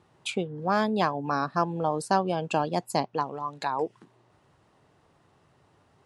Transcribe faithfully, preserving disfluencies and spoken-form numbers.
荃灣油麻磡路收養左一隻流浪狗